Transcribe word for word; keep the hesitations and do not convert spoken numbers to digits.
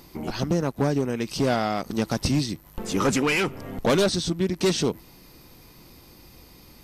Ambaye nakuaje unaelekea nyakati hizi? Kwani asisubiri kesho?